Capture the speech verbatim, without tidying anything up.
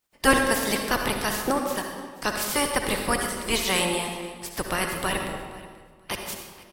Только слегка прикоснуться, как все это приходит в движение, вступает в борьбу.